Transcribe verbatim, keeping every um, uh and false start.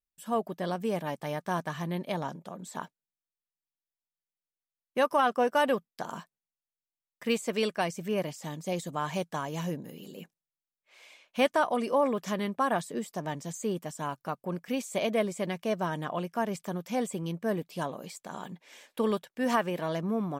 houkutella vieraita ja taata hänen elantonsa. Joko alkoi kaduttaa. Krisse vilkaisi vieressään seisovaa Hetaa ja hymyili. Heta oli ollut hänen paras ystävänsä siitä saakka, kun Krisse edellisenä keväänä oli karistanut Helsingin pölyt jaloistaan, tullut Pyhävirralle mummon